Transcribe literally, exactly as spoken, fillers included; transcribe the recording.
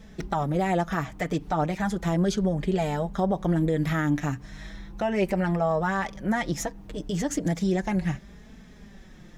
ติดต่อไม่ได้แล้วค่ะแต่ติดต่อได้ครั้งสุดท้ายเมื่อชั่วโมงที่แล้วเขาบอกกำลังเดินทางค่ะก็เลยกำลังรอว่าน่าอีกสักอีกสักสิบนาทีแล้วกันค่ะ